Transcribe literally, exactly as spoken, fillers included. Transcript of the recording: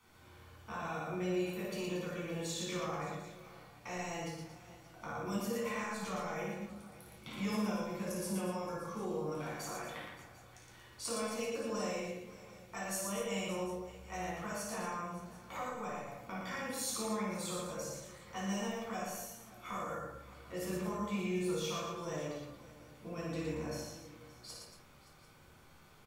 uh, maybe fifteen to thirty minutes to dry. And uh, once it has dried, you'll know because it's no longer cool on the backside. So I take the blade at a slight angle and I press down part way. I'm kind of scoring the surface, and then I press hard. It's important to use a sharp blade when doing this.